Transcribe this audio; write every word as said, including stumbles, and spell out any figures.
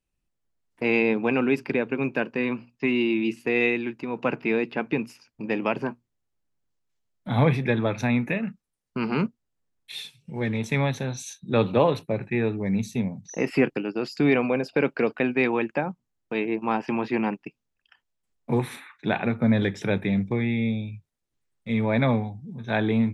Eh, bueno, Luis, quería preguntarte si viste el último partido de Champions del Barça. Ah, uy, del Barça Inter. Ujú. Buenísimo esos, los dos partidos buenísimos. Es cierto, los dos estuvieron buenos, pero creo que el de vuelta fue más emocionante. Uf, claro, con el extratiempo y, y bueno, o sea, el,